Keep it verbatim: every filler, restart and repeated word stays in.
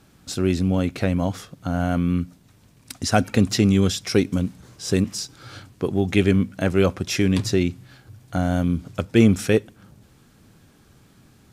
That's the reason why he came off. Um, he's had continuous treatment since, but we'll give him every opportunity um, of being fit.